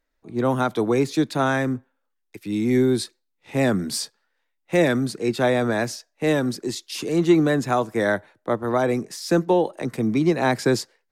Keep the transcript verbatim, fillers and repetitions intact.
You don't have to waste your time if you use Hims. Hims, H I M S, Hims is changing men's healthcare by providing simple and convenient access